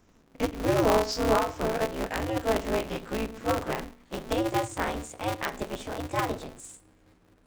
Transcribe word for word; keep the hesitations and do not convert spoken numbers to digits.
It will also offer a new undergraduate degree program in data science and artificial intelligence.